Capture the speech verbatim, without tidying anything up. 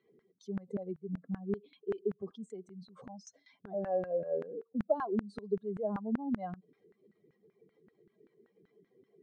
qui ont été avec des mecs mariés et, et pour qui ça a été une souffrance euh, ou pas, ou une source de plaisir à un moment, mais un